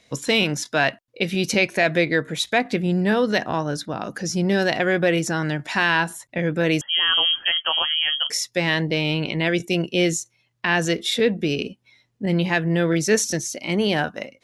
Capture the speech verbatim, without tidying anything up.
things. But if you take that bigger perspective, you know that all is well, because you know that everybody's on their path, everybody's expanding, and everything is as it should be. Then you have no resistance to any of it.